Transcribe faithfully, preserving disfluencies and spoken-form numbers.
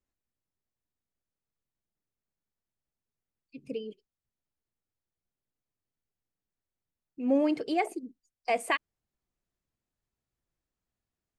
Incrível. Muito. E assim, é,